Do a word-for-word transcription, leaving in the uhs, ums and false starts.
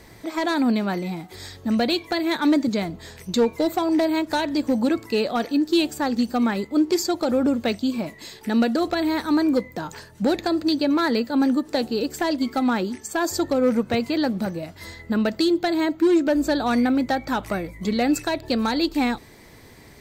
हैरान होने वाले हैं। नंबर एक पर हैं अमित जैन, जो को फाउंडर हैं कार देखो ग्रुप के और इनकी एक साल की कमाई उनतीस सौ करोड़ रुपए की है। नंबर दो पर हैं अमन गुप्ता, बोट कंपनी के मालिक अमन गुप्ता की एक साल की कमाई सात सौ करोड़ रुपए के लगभग है। नंबर तीन पर हैं पीयूष बंसल और नमिता थापड़, जो लेंसकार्ट के मालिक हैं